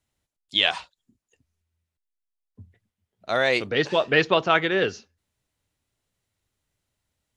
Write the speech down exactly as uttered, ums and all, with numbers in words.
Yeah. All right. So baseball, baseball talk it is.